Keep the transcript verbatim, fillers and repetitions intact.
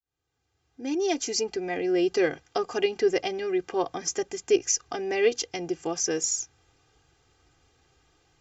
Many are choosing to marry later, according to the annual report on statistics on marriage and divorces.